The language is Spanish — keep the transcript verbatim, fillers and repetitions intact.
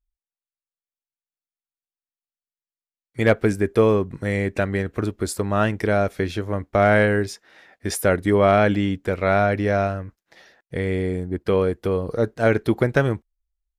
Mira, pues de todo. Eh, también, por supuesto, Minecraft, Age of Empires, Stardew Valley, Terraria, eh, de todo, de todo. A, a ver, tú cuéntame un